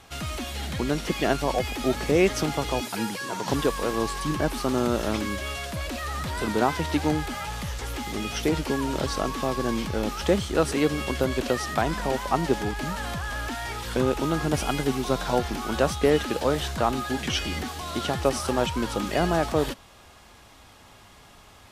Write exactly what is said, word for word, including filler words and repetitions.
Und dann tippt ihr einfach auf OK zum Verkauf anbieten. Da bekommt ihr auf eure Steam-App so eine, ähm, so eine Benachrichtigung, eine Bestätigung als Anfrage. Dann äh, bestätigt ihr das eben und dann wird das beim Kauf angeboten. Äh, und dann können das andere User kaufen. Und das Geld wird euch dann gut geschrieben. Ich habe das zum Beispiel mit so einem Erlenmeyer-Coil